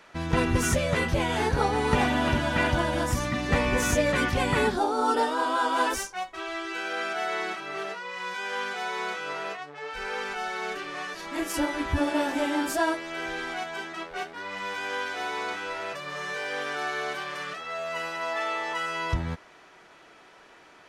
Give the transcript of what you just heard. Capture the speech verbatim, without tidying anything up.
When the ceiling can't hold us, when the ceiling can't hold us. And so we put our hands up.